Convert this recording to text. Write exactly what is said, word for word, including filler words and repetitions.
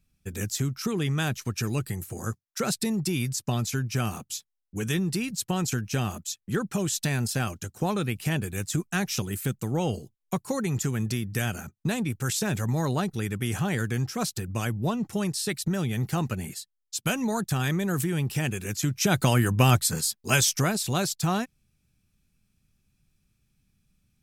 Candidates who truly match what you're looking for, trust Indeed sponsored jobs. With Indeed sponsored jobs, your post stands out to quality candidates who actually fit the role. According to Indeed data, ninety percent are more likely to be hired and trusted by one point six million companies. Spend more time interviewing candidates who check all your boxes. Less stress, less time.